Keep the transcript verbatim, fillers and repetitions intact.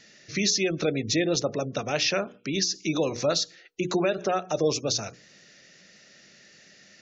Edifici entre mitgeres de planta baixa, pis i golfes i coberta a dos vessants.